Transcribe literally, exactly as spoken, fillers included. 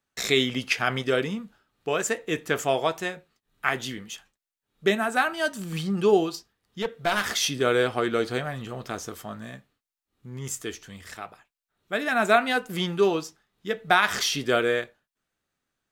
خیلی کمی داریم باعث اتفاقات عجیبی میشن. به نظر میاد ویندوز یه بخشی داره، هایلایت های من اینجا متاسفانه نیستش تو این خبر، ولی به نظر میاد ویندوز یه بخشی داره